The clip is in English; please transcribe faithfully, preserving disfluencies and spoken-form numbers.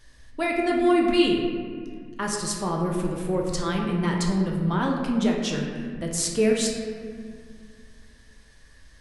"Where can the boy be?" asked his father for the fourth time in that tone of mild conjecture that scarce